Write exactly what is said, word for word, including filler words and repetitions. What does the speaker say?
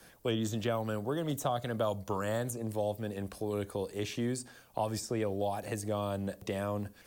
Ladies and gentlemen, we're going to be talking about brands' involvement in political issues. Obviously, a lot has gone down